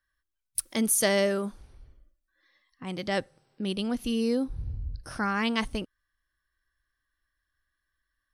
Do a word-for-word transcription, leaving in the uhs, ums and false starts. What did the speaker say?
And so I ended up meeting with you, crying. I think